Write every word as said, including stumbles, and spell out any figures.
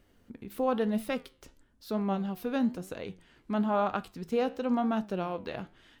får den effekt som man har förväntat sig. Man har aktiviteter och man mäter av det.